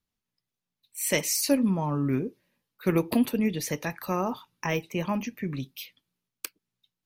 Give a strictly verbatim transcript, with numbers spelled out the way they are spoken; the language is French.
C'est seulement le que le contenu de cet accord a été rendu public.